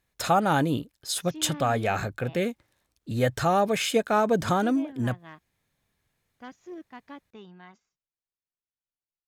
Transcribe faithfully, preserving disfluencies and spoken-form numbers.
स्थानानि स्वच्छतायाः कृते यथावश्यकावधानं न